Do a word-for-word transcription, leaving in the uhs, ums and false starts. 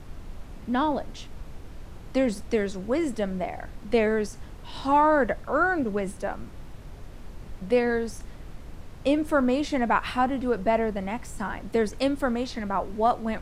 knowledge. There's there's wisdom there. There's hard-earned wisdom. There's information about how to do it better the next time. There's information about what went